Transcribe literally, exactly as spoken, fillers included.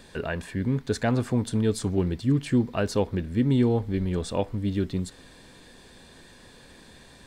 einfügen. Das Ganze funktioniert sowohl mit YouTube als auch mit Vimeo. Vimeo ist auch ein Videodienst.